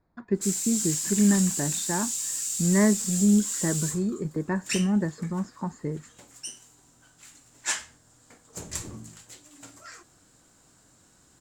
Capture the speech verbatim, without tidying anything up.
Petit-fils de Suleiman Pacha, Nazli Sabri était partiellement d'ascendance française.